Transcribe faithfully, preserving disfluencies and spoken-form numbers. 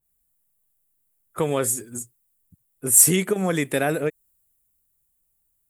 Como, s- s- sí, como literal.